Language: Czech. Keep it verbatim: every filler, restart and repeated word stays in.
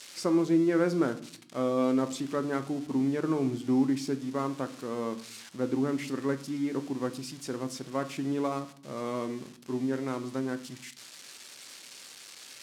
samozřejmě vezme například nějakou průměrnou mzdu, když se dívám, tak ve druhém čtvrtletí roku dva tisíce dvacet dva činila průměrná mzda nějakých